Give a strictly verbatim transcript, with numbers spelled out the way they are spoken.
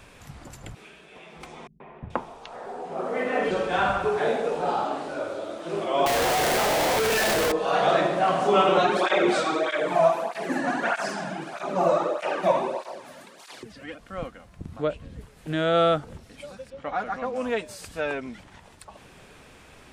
Did we get a pro go? What? No. I, I got one against um,